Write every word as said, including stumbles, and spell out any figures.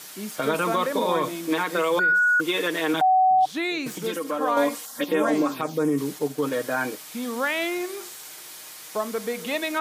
Sekarang aku nak terawat dia dan anak. Jesus Christ reigns. He reigns from the beginning of